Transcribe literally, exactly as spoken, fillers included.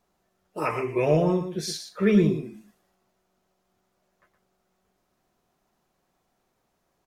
I'm going to scream!